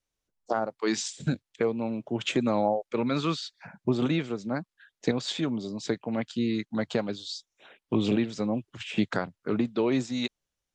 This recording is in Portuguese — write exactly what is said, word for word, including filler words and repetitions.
Cara, pois eu não curti não. Pelo menos os, os livros, né? Tem os filmes, eu não sei como é que, como é que é, mas os, os livros eu não curti, cara. Eu li dois e